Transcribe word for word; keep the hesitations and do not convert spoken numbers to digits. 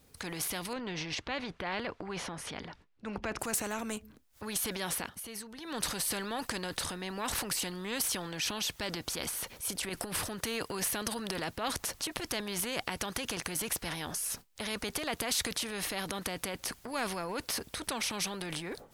que le cerveau ne juge pas vital ou essentiel. Donc pas de quoi s'alarmer. Oui, c'est bien ça. Ces oublis montrent seulement que notre mémoire fonctionne mieux si on ne change pas de pièce. Si tu es confronté au syndrome de la porte, tu peux t'amuser à tenter quelques expériences. Répéter la tâche que tu veux faire dans ta tête ou à voix haute tout en changeant de lieu.